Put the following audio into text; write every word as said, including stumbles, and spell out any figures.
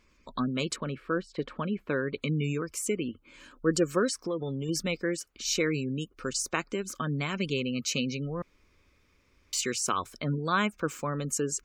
on May twenty-first to twenty-third in New York City, where diverse global newsmakers share unique perspectives on navigating a changing world. Yourself in live performances